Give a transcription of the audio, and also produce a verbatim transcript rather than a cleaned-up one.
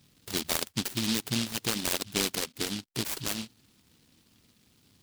Privaten Kliniken hat der Marburger Bund bislang